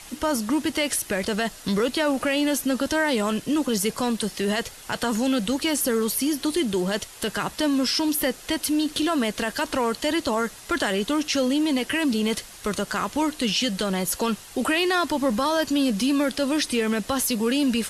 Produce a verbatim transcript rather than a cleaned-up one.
Pas grupit e ekspertëve, mbrojtja e Ukrainës në këtë rajon nuk rrezikon të thyhet. Ata vunë në dukje se Rusisë do t'i duhet të kapte më shumë se tetë mijë kilometra katror territor për të arritur qëllimin e Kremlinit për të kapur të gjithë Donetskun. Ukraina po përballet me një dimër të vështirë me pasiguri mbi